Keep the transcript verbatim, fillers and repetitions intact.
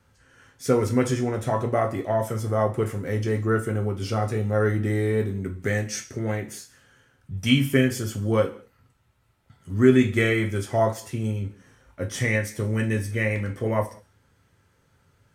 So as much as you want to talk about the offensive output from A J Griffin and what DeJounte Murray did and the bench points, defense is what really gave this Hawks team a chance to win this game and pull off